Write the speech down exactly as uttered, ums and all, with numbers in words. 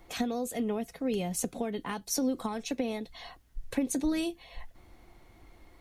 Tunnels in North Korea supported absolute contraband, principally